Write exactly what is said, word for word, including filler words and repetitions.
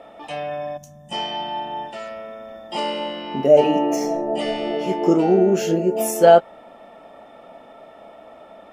горит и кружится